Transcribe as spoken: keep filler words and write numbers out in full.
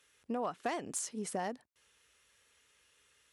"No offense," he said.